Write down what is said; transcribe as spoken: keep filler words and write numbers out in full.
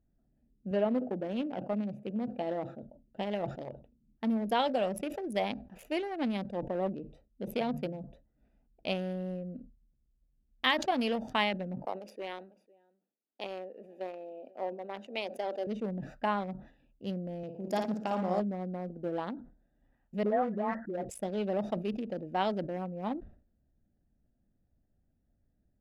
ולא מקובעים על כל מיני סטיגמות כאלה או אחרות. כאלה או אחרות. אני רוצה רגע להוסיף על זה, אפילו אם אני אנתרופולוגית, בשיא הרצינות. עד שאני לא חיה במקום מסוים, או ממש מייצרת איזשהו מחקר עם קבוצת מחקר מאוד מאוד מאוד גדולה, ולא הגעתי לבשרי ולא חוויתי את הדבר הזה ביום יום,